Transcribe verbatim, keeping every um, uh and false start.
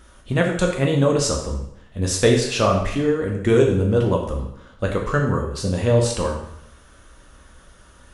He never took any notice of them, and his face shone pure and good in the middle of them, like a primrose in a hailstorm.